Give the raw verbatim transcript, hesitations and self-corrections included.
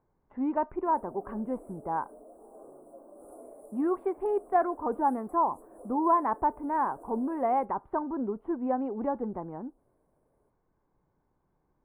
주의가 필요하다고 강조했습니다. 뉴욕시 세입자로 거주하면서 노후한 아파트나 건물 내의 납성분 노출 위험이 우려된다면